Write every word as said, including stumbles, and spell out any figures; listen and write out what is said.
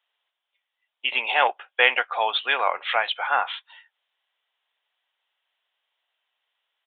Needing help, Bender calls Layla on Fry's behalf.